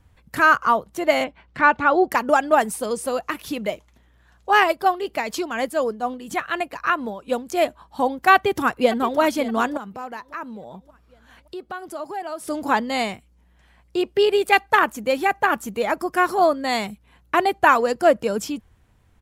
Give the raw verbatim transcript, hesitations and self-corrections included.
骹后即个骹头甲乱乱缩缩压起咧。我来讲，你家手嘛咧做运动，而且安尼甲按摩，用这红家地团圆红外线暖暖包来按摩，伊帮助血流循环呢。伊比你遮打一个遐打一个，还佫较好呢。安尼大话佫会潮气。